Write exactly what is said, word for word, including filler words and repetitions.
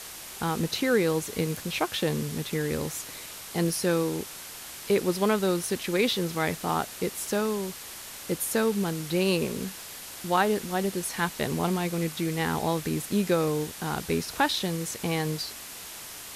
uh, materials in construction materials. And so it was one of those situations where I thought, it's so, it's so mundane. Why did, why did this happen? What am I going to do now? All of these ego uh, based questions. And